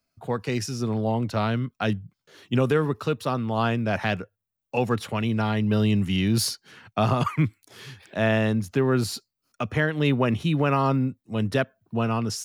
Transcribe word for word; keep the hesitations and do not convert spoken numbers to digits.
court cases in a long time. I, you know, there were clips online that had over twenty-nine million views. Um, and there was apparently when he went on, when Depp went on to